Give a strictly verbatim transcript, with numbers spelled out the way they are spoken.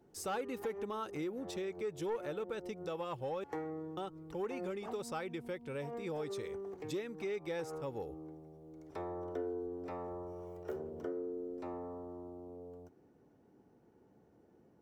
Side ઇફેક્ટમાં એવું છે કે જો એલોપેથિક દવા હોય થોડી ઘણી તો સાઇડ ઇફેક્ટ રહેતી હોય છે, જેમ કે ગેસ થવો.